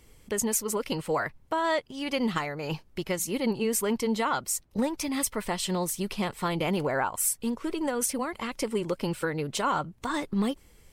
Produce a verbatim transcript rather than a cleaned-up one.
business was looking for. But you didn't hire me because you didn't use LinkedIn Jobs. LinkedIn has professionals you can't find anywhere else, including those who aren't actively looking for a new job, but might